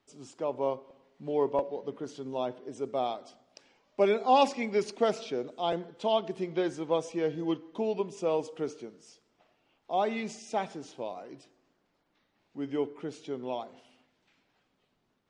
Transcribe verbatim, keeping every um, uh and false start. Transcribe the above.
to discover more about what the Christian life is about. But in asking this question, I'm targeting those of us here who would call themselves Christians. Are you satisfied with your Christian life?